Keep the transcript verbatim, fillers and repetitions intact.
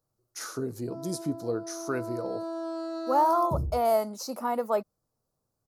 trivial. These people are trivial. Well, and she kind of like